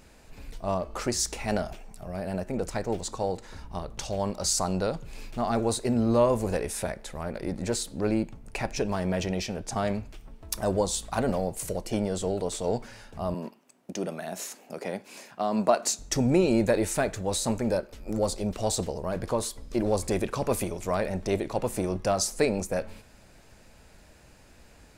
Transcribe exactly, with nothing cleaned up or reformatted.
uh, Chris Kenner. All right, and I think the title was called uh, Torn Asunder. Now, I was in love with that effect, right? It just really captured my imagination at the time. I was, I don't know, fourteen years old or so. Um, do the math, okay? Um, but to me, that effect was something that was impossible, right? Because it was David Copperfield, right? And David Copperfield does things that